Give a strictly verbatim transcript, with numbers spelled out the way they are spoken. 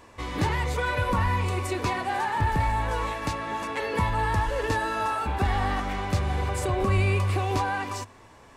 Let's run away together and never look back, so we can watch.